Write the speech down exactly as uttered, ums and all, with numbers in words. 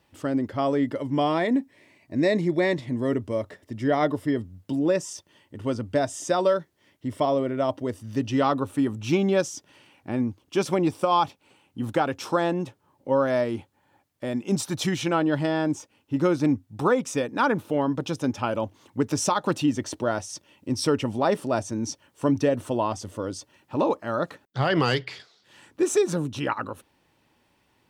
friend and colleague of mine. And then he went and wrote a book, The Geography of Bliss. It was a bestseller. He followed it up with The Geography of Genius. And just when you thought you've got a trend or a an institution on your hands, he goes and breaks it, not in form, but just in title, with The Socrates Express in Search of Life Lessons from Dead Philosophers. Hello, Eric. Hi, Mike. This is a geography.